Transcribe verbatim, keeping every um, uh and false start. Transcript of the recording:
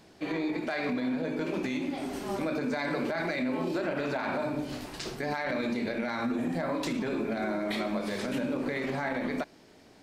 Cái, cái tay của mình hơi cứng một tí, nhưng mà thực ra cái động tác này nó cũng rất là đơn giản thôi. Thứ hai là mình chỉ cần làm đúng theo trình tự là là mọi người vẫn rất ok. Thứ hai là cái tay